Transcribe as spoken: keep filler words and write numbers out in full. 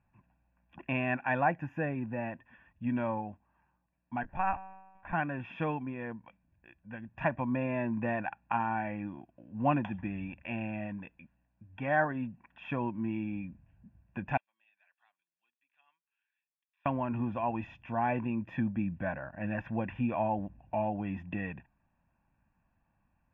And I like to say that, you know, my pop kind of showed me a, the type of man that I wanted to be, and Gary showed me the type of man that I probably would become, someone who's always striving to be better, and that's what he all always did.